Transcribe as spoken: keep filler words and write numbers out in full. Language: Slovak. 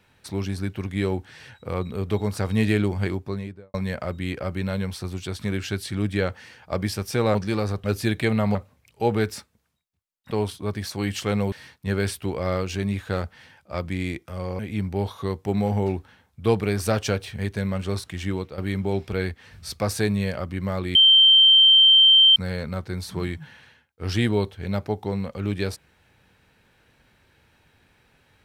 slúži s liturgiou dokonca v nedeľu, hej, úplne ideálne, aby, aby na ňom sa zúčastnili všetci ľudia, aby sa celá modlila za cirkevná obec to, za tých svojich členov, nevestu a ženicha, aby im Boh pomohol dobre začať, hej, ten manželský život, aby im bol pre spasenie, aby mali na ten svoj život. Hej, napokon ľudia